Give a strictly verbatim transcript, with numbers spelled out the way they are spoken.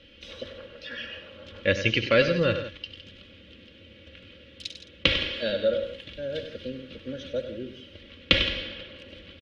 É assim que faz ou não é? É, agora... Caraca, só tem, só tem mais quatro vivos.